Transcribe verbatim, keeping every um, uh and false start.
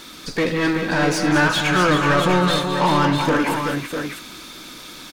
Participate him as Master of Rebels on thirty-four.